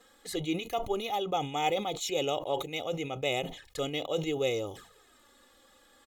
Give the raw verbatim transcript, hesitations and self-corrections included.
nyiso ji ni kapo ni albam mare machielo ok ne odhi maber, to ne odhi weyo